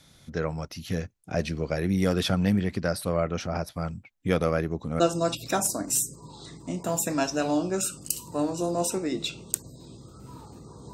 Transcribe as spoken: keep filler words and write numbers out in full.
دراماتیک عجیب و غریبی. یادش هم نمیره که دستاورداشو حتما یادآوری بکنه. Das notificações. Então, sem mais delongas, vamos ao nosso vídeo.